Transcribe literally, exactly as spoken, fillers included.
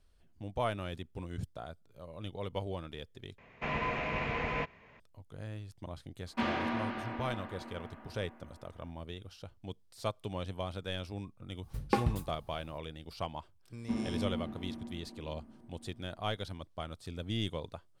Mun paino ei tippunut yhtään, että niin olipa huono dieettiviikko. Okei, sit mä lasken keskiarvoa. Sun paino keskiarvo tippui seitsemänsataa grammaa viikossa, mutta sattumoisin vaan se teidän sun, niinku, sunnuntai-paino oli niinku sama. Niin. Eli se oli vaikka viisikymmentäviisi kiloa, mutta sitten ne aikaisemmat painot siltä viikolta